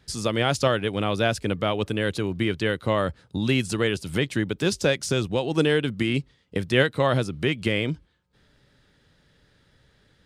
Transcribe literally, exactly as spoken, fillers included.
I mean, I started it when I was asking about what the narrative will be if Derek Carr leads the Raiders to victory. But this text says, what will the narrative be if Derek Carr has a big game,